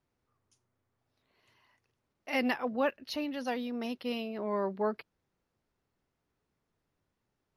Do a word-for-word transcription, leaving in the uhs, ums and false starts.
And what changes are you making or working